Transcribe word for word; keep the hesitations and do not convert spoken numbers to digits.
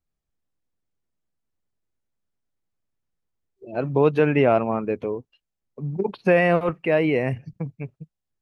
यार बहुत जल्दी हार मान लेते हो। बुक्स हैं और क्या ही है।